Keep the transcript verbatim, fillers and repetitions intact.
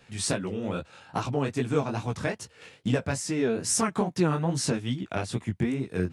du salon. Euh, Armand est éleveur à la retraite. Il a passé euh, cinquante et un ans de sa vie à s'occuper euh,